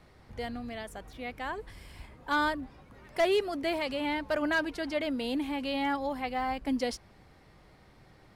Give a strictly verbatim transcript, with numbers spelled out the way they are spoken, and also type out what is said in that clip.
ਨੂੰ ਮੇਰਾ ਸਤਿ ਸ਼੍ਰੀ ਅਕਾਲ। ਕਈ ਮੁੱਦੇ ਹੈਗੇ ਹੈ, ਪਰ ਉਹਨਾਂ ਵਿੱਚੋਂ ਜਿਹੜੇ ਮੇਨ ਹੈਗੇ ਆ ਉਹ ਹੈਗਾ ਹੈ ਕੰਜਸਟ